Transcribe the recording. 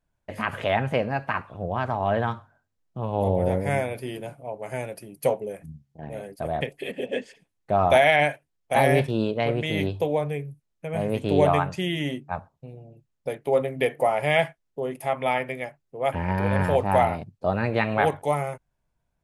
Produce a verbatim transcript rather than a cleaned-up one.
ตัดแขนเสร็จแล้วตัดหัวต่อเลยเนาะโอ้โหออกมาจากห้านาทีนะออกมาห้านาทีจบเลยใช่ใช่ใช่ ก็แบบก็แต่แต่ได้วิธีได้มันมีวิธีอีกตัวหนึ่งใช่ไหมได้วิอีกตัวธีย้อนหนึ่งที่ครับอืมแต่อีกตัวหนึ่งเด็ดกว่าฮะตัวอีกไทม์ไลน์หนึ่งอ่ะถูกป่ะอ่าตัวนั้นโหดใช่กว่าตัวนั้นยังแบบโหดกว่า